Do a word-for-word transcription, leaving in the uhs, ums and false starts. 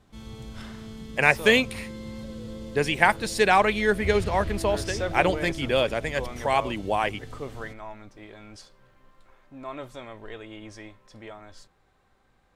And I so, think, does he have to sit out a year if he goes to Arkansas State? I don't think he does. I think that's probably why he... Covering Normandy, and none of them are really easy, to be honest.